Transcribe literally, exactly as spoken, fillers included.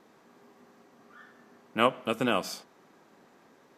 Nope, nothing else.